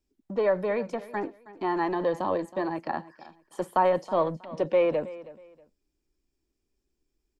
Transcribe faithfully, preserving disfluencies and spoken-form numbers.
they are very different. And I know there's always been like a societal debate of